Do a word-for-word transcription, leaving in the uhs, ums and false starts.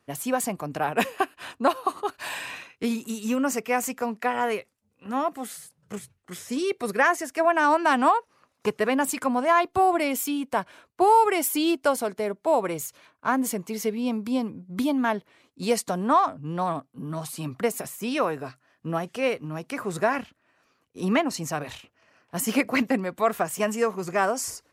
Y así vas a encontrar, ¿no? Y, y, y uno se queda así con cara de, no, pues, pues, pues sí, pues gracias, qué buena onda, ¿no? Que te ven así como de, ay, pobrecita, pobrecito soltero, pobres. Han de sentirse bien, bien, bien mal. Y esto no, no, no siempre es así, oiga. No hay que, no hay que juzgar. Y menos sin saber. Así que cuéntenme, porfa, si han sido juzgados